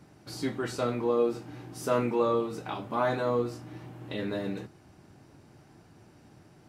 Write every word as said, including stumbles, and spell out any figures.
super sun glows, sun glows, albinos, and then